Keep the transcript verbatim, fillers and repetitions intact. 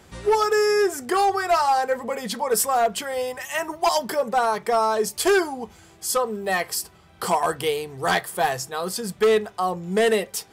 What is going on, everybody? It's your boy the Slab Train, and welcome back, guys, to some next car game Wreckfest. Now, this has been a minute